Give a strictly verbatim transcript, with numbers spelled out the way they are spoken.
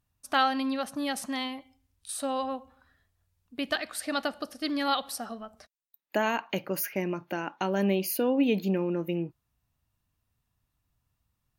stále není vlastně jasné, co by ta ekoschémata v podstatě měla obsahovat. Ta ekoschémata ale nejsou jedinou novinkou.